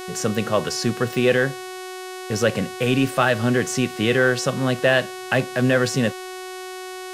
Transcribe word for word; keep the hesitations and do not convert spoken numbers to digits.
It's something called the Super Theater. It was like an eighty-five hundred seat theater or something like that. I, I've never seen a